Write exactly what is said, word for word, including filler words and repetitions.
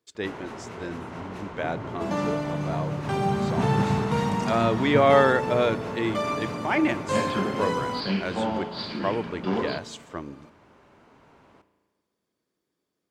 statements than bad puns about songs. Uh, we are uh, a, a finance program, as you would probably guess from